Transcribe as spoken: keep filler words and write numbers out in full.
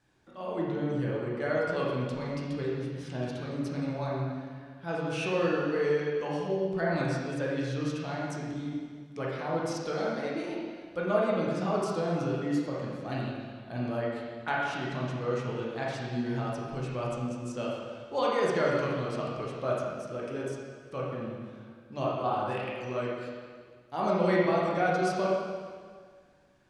All we're doing here with Gareth Love in twenty twenty slash twenty twenty-one has a show where the whole premise is that he's just trying to be like Howard Stern, maybe? But not even, because Howard Stern's at least fucking funny and like actually controversial and actually knew how to push buttons and stuff. Well, I guess Gareth Love knows how to push buttons. Like, let's fucking not lie there. Like, I'm annoyed by the guy just fuck.